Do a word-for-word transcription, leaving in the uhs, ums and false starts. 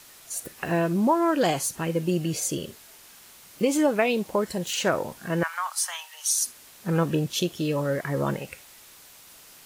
uh, more or less by the B B C. This is a very important show, and I'm not saying this, I'm not being cheeky or ironic.